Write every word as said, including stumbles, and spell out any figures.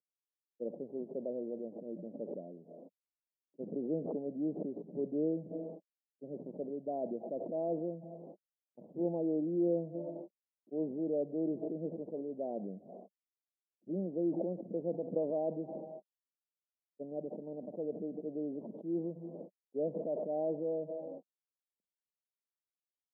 pela força do trabalho da redenção aí nessa casa. Seu presente, como eu disse, esse poder, tem responsabilidade. Esta casa, a sua maioria, os vereadores têm responsabilidade. Vimos aí quantos projetos aprovados, caminhada semana passada pelo Poder Executivo, e esta casa